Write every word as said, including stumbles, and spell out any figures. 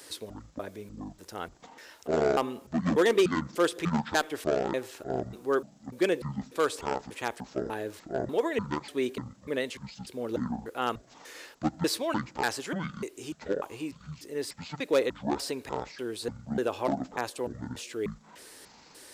this one by being all the time. Um, we're going to be First Peter chapter five. Um, we're going to do the first half of chapter five. Um, what we're going to do this week, I'm going to introduce this more later. Um, this morning's passage, really, he, he's in a specific way addressing pastors and the heart of pastoral ministry.